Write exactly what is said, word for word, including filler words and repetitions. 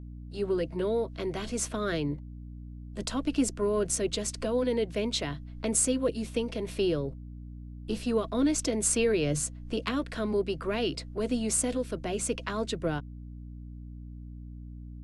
You will ignore, and that is fine. The topic is broad, so just go on an adventure, and see what you think and feel. If you are honest and serious, the outcome will be great, whether you settle for basic algebra